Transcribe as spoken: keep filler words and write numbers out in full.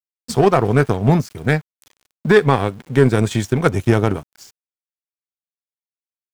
そうだろうねとは思うんですけどね。で、まあ、現在のシステムが出来上がるわけです。